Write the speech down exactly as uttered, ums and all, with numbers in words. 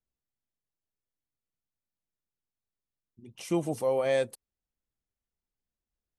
بتشوفه في اوقات.